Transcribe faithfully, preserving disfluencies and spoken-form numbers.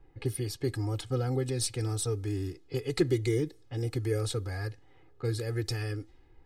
Like if you speak multiple languages, it can also be, it, it could be good and it could be also bad, because every time